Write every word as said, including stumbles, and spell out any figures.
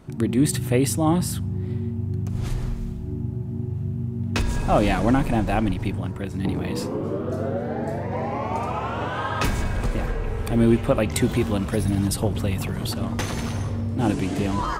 Reduced face loss? Oh yeah, we're not gonna have that many people in prison anyways. Yeah, I mean we put like two people in prison in this whole playthrough, so not a big deal.